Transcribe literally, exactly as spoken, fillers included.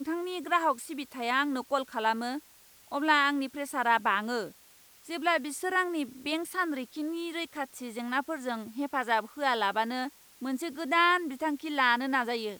नोंथांनि ग्राहक सिबिथाया आंनो कल खालामो, अब्ला आंनि प्रेसारआ बाङो, जेब्ला बिसोर आंनि बेंक सानरिखिनि रैखाथि जेंनाफोरजों हेफाजाब होआलाबानो मोनसे गोदान बिथांखि लानो नाजायो!